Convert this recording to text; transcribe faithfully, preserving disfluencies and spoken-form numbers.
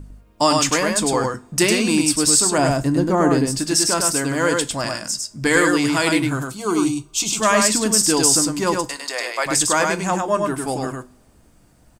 On Trantor, Day meets with Sereth in the gardens to discuss their marriage plans. Barely hiding her fury, she tries to instill some guilt in Day by describing how wonderful her